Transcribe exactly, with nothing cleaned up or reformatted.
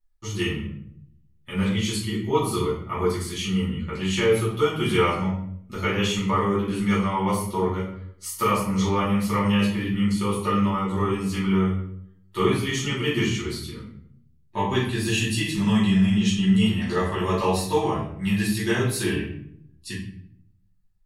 Энергические отзывы об этих сочинениях отличаются то энтузиазмом, доходящим порой до безмерного восторга, страстным желанием сравнять перед ним все остальное вровень с землей, то излишней придирчивостью. Попытки защитить многие нынешние мнения графа Льва Толстого не достигают цели.